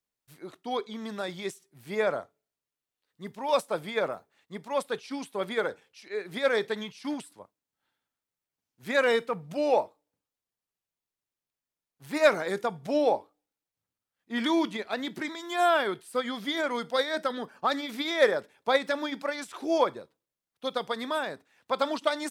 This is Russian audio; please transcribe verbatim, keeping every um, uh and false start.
кто именно есть вера. Не просто вера, не просто чувство веры. Вера – это не чувство. Вера – это Бог. Вера – это Бог. И люди, они применяют свою веру, и поэтому они верят, поэтому и происходят. Кто-то понимает? Потому что они